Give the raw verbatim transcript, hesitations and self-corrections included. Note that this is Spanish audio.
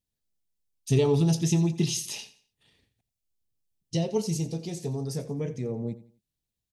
Seríamos una especie muy triste. Ya de por sí siento que este mundo se ha convertido muy